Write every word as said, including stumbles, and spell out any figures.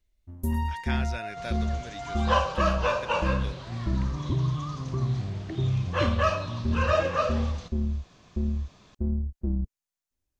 A casa nel tardo pomeriggio sono